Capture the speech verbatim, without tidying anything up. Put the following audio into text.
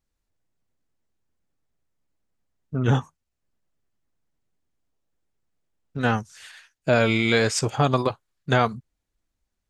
نعم. نعم. ال- سبحان الله. نعم.